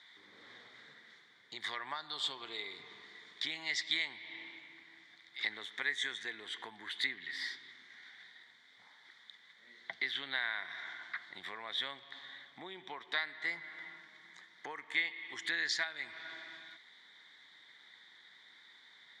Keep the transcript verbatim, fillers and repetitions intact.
informando sobre quién es quién en los precios de los combustibles. Es una información muy importante porque ustedes saben